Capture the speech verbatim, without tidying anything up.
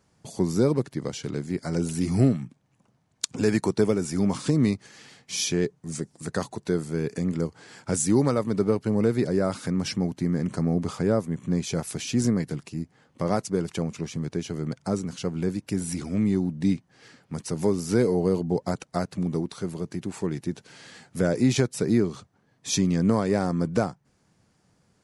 חוזר בכתיבה של לוי על הזיהום. לוי כותב על הזיהום הכימי, ש... ו... וכך כותב אנגלר. הזיהום עליו מדבר פרימו לוי היה אכן משמעותי מאין כמוהו בחייו, מפני שהפשיזם האיטלקי פרץ ב-אלף תשע מאות שלושים ותשע, ומאז נחשב לוי כזיהום יהודי. מצבו זה עורר בו עת עת מודעות חברתית ופוליטית, והאיש הצעיר שעניינו היה המדע,